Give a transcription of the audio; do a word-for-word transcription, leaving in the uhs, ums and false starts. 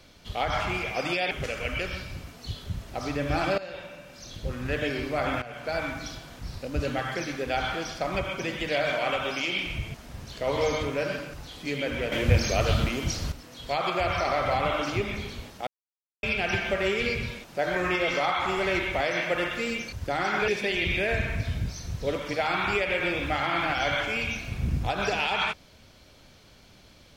ஆட்சி அதிகாரப்பட வேண்டும். அவ்விதமாக ஒரு நிலைமை உருவாகினால்தான் நமது மக்கள் இந்த நாட்டில் சம பிரச்சனையாக வாழ முடியும், கௌரவத்துடன் சுயமரியாதையுடன் வாழ முடியும், பாதுகாப்பாக வாழ முடியும். அதன் அடிப்படையில் தங்களுடைய வாக்குகளை பயன்படுத்தி தாங்கள் செய்கின்ற ஒரு பிராந்திய அல்லது மாகாண ஆட்சி, அந்த ஆட்சி